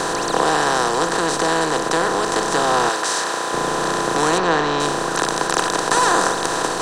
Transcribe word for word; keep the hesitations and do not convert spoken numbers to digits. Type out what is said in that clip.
Wow, look who's down in the dirt with the dogs. Morning, honey.